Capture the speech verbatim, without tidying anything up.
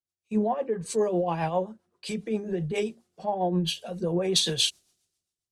He wandered for a while, keeping the date palms of the oasis.